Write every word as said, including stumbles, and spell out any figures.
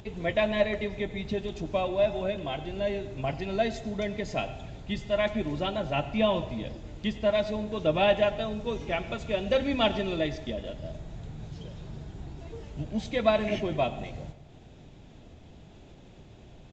एक Meta narrative के पीछे जो छुपा हुआ है वो है मार्जिनलाइज मार्जिनलाइज स्टूडेंट के साथ किस तरह की रोजाना जातियाँ होती है, किस तरह से उनको दबाया जाता है, उनको कैंपस के अंदर भी मार्जिनलाइज किया जाता है, उसके बारे में कोई बात नहीं।